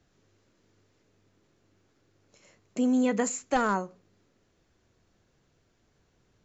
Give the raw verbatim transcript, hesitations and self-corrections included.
ты меня достал